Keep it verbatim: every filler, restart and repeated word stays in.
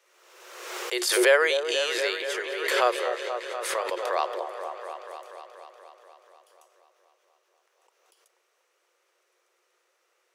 It's very easy to recover from a problem.